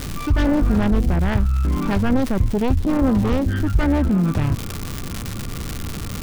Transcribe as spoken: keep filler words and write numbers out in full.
시간이 지남에 따라 자산의 가치를 키우는 데 초점을 둡니다.